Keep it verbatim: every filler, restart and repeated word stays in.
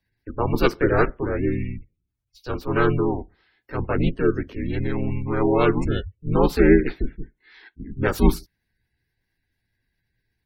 Vamos a esperar, por ahí están sonando campanitas de que viene un nuevo álbum. No sé, me asusta.